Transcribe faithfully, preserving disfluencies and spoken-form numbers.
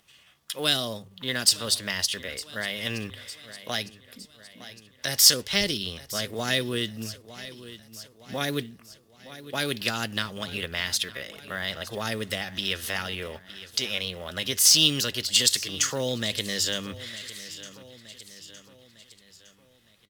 Well, you're not supposed to masturbate, right? And, like, that's so petty. Like, why would why would why would God not want you to masturbate, right? Like, why would that be of value to anyone? Like, it seems like it's just a control mechanism